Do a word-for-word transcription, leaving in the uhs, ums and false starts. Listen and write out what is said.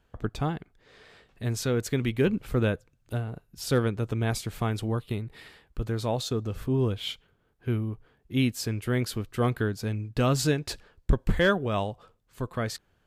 proper time. And so it's going to be good for that uh, servant that the master finds working. But there's also the foolish who eats and drinks with drunkards and doesn't prepare well for Christ.